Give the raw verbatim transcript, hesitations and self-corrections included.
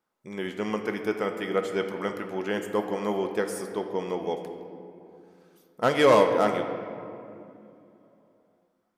Не виждам менталитета на тези играчи да е проблем при положението, толкова много от тях са с толкова много опит. Ангел, Ангел.